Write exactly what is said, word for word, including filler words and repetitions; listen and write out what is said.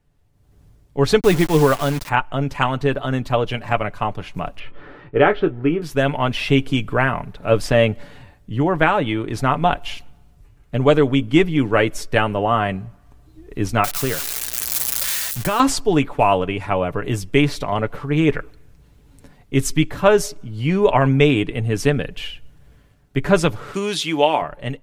or simply people who are unta- untalented, unintelligent, haven't accomplished much. It actually leaves them on shaky ground of saying, your value is not much, and whether we give you rights down the line is not clear. Gospel equality, however, is based on a creator. It's because you are made in his image, because of whose you are, and